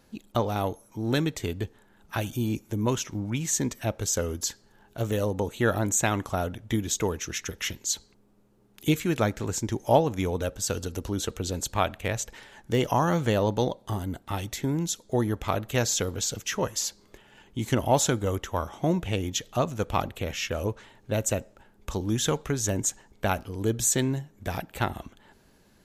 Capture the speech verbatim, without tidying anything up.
allow limited, that is the most recent episodes available here on SoundCloud due to storage restrictions. If you would like to listen to all of the old episodes of the Palooza Presents podcast, they are available on iTunes or your podcast service of choice. You can also go to our homepage of the podcast show. That's at palooza presents dot libsyn dot com.